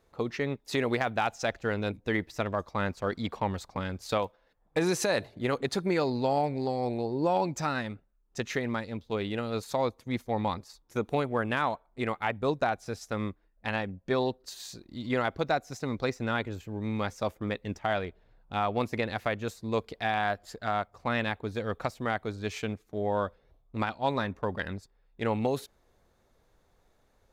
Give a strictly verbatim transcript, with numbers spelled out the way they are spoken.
coaching. So, you know, we have that sector, and then thirty percent of our clients are e-commerce clients. So as I said, you know, it took me a long, long, long time to train my employee. You know, it was a solid three, four months to the point where now, you know, I built that system and I built, you know, I put that system in place, and now I can just remove myself from it entirely. Uh, once again, if I just look at uh, client acquisition or customer acquisition for my online programs, you know, most